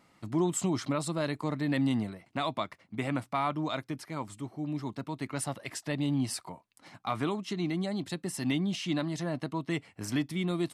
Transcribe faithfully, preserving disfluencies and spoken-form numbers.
V budoucnu už mrazové rekordy neměnily. Naopak, během vpádů arktického vzduchu můžou teploty klesat extrémně nízko. A vyloučený není ani přepis nejnižší naměřené teploty z Litvinovic